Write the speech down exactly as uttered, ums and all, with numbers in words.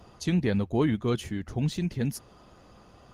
经典的国语歌曲重新填词。